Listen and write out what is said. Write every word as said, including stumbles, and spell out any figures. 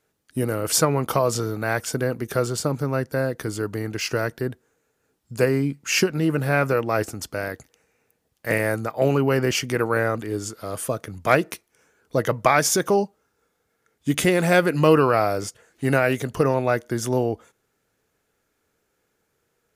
You know, if someone causes an accident because of something like that, because they're being distracted, they shouldn't even have their license back. And the only way they should get around is a fucking bike, like a bicycle. You can't have it motorized. You know how you can put on like these little